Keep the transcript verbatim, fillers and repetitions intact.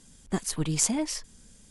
That's what he says.